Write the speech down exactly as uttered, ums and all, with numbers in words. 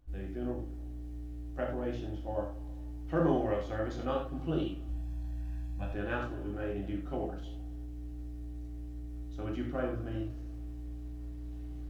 The funeral preparations for her memorial service are not complete, but the announcement will be made in due course. So would you pray with me?